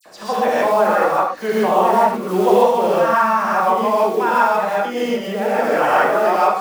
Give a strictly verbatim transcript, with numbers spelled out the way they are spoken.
ชอบแต่ข้ออะไรครับคือตอนแรกรู้ว่าเปิดหน้าครับมีความสุขมากแฮปปี้มีแค่หลายๆเลยครับ